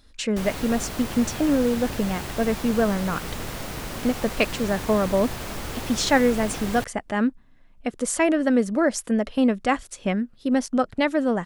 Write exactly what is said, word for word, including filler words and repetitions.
pictures that he must be continually looking at, whether he will or not. And if the pictures are horrible, if he shudders as he looks at them, if the sight of them is worse than the pain of death to him, he must look nevertheless.